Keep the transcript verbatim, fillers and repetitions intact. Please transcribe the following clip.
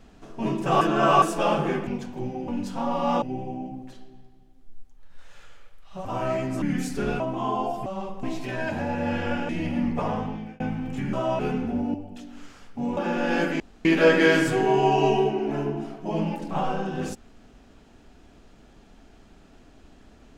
und alles verhübend gut habt. Ein Wüste auch hab ich gehört im bangen, dünnen Mut, wurde wieder gesungen und alles